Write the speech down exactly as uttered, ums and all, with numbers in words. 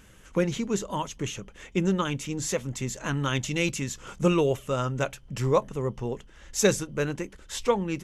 When he was Archbishop in the nineteen seventies and nineteen eighties, the law firm that drew up the report says that Benedict strongly